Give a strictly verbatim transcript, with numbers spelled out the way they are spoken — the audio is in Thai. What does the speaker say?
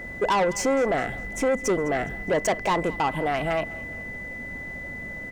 เอาชื่อมาชื่อจริงมาเดี๋ยวจัดการติดต่อทนายให้